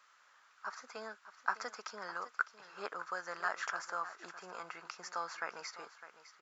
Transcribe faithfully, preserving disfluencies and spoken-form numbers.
After taking, after taking a look, head over the large cluster of eating and drinking stalls right next to it.